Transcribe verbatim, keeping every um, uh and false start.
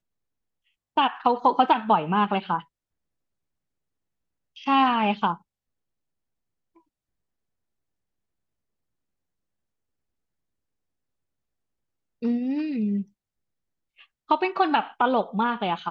จัดเขาเขาเขาจัดบ่อยมากเลยค่ะใช่ค่ะอืมเขาเป็นคนแบบตลกมากเลยอะค่ะ